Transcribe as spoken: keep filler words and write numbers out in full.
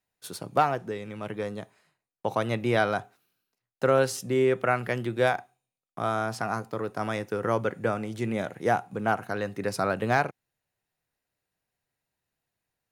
susah banget deh ini marganya. Pokoknya dia lah. Terus diperankan juga uh, sang aktor utama yaitu Robert Downey Junior Ya, benar, kalian tidak salah dengar.